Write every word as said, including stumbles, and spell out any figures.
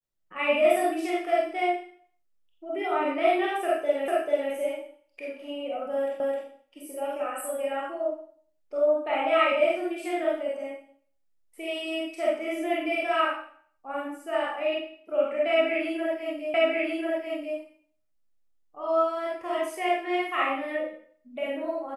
idea submission करते हैं, वो भी ऑनलाइन रख सकते हैं वैसे, क्योंकि अगर किसी का क्लास वगैरह हो तो पहले आइडिया सबमिशन रख लेते हैं, फिर छत्तीस घंटे का ऑन साइट प्रोटोटाइप रीडिंग रखेंगे रीडिंग रखेंगे और थर्ड स्टेप में फाइनल डेमो